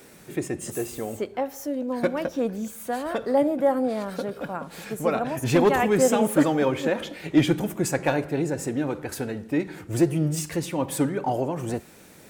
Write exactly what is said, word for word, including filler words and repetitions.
fait cette citation? C'est absolument moi qui ai dit ça l'année dernière, je crois. Voilà, j'ai retrouvé ça en faisant mes recherches et je trouve que ça caractérise assez bien votre personnalité. Vous êtes d'une discrétion absolue, en revanche, vous êtes